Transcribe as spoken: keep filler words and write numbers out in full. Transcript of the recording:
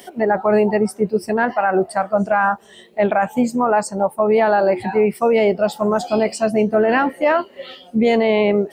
del acuerdo interinstitucional para luchar contra el racismo, la xenofobia, la L G T B I fobia y otras formas conexas de intolerancia. Viene